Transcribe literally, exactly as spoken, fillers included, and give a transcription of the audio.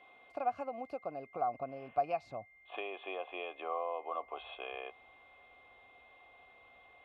Has trabajado mucho con el clown, con el payaso. Sí, sí, así es. Yo, bueno, pues... Eh...